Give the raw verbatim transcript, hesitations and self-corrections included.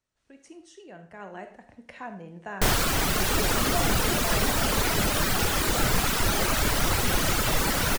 Rwyt ti'n trio'n galed ac yn canu'n dda.